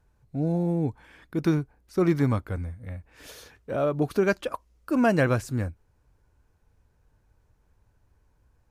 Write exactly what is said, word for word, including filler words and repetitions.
오, 그것도 솔리드 음악 같네. 예. 야, 목소리가 조금만 얇았으면